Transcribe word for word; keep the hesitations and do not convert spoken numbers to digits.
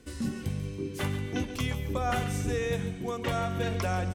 O que fazer quando a verdade